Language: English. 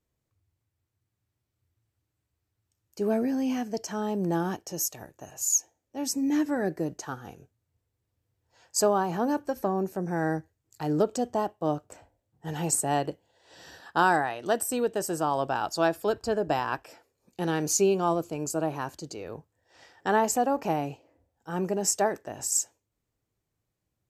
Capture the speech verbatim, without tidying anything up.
Do I really have the time not to start this? There's never a good time. So I hung up the phone from her. I looked at that book and I said, all right, let's see what this is all about. So I flipped to the back and I'm seeing all the things that I have to do. And I said, okay, I'm going to start this.